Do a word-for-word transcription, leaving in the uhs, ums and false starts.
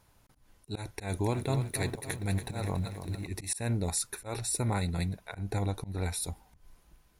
La tagordon kaj dokumentaron li dissendos kvar semajnojn antaŭ la kongreso.